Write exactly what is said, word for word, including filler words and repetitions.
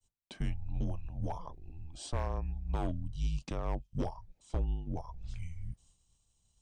屯門橫山路依家橫風橫雨